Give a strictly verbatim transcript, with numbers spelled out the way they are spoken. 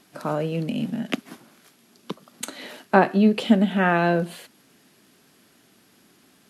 call you name it. Uh, you can have